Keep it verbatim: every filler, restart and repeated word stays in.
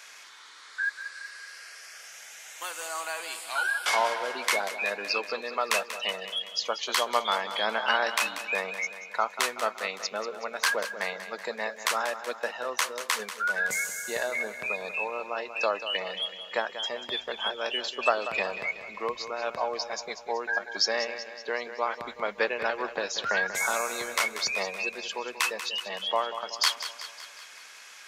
Already got letters open in my left hand. Structures on my mind, gonna I D things. Coffee in my veins, smell it when I sweat, man. Looking at slides, what the hell's a lymph gland? Yeah, a lymph gland, or a light dark band. Got ten different highlighters for biochem. In Gross Lab, always asking for Doctor Zhang. During block week, my bed and I were best friends. I don't even understand, with a short attention span, far across the street.